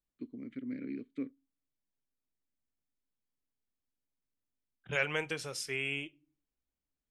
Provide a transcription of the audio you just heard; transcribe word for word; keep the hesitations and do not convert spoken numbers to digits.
tú como enfermero y doctor. Realmente es así.